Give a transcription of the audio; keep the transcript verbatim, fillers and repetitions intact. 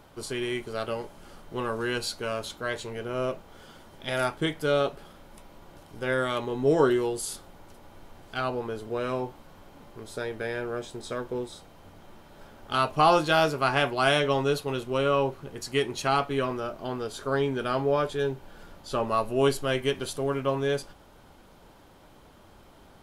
the C D because I don't want to risk uh, scratching it up. And I picked up their uh, Memorials album as well, from the same band, Russian Circles. I apologize if I have lag on this one as well. It's getting choppy on the on the screen that I'm watching, so my voice may get distorted on this.